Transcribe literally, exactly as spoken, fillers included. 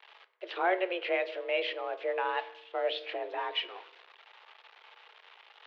It's hard to be transformational if you're not first transactional.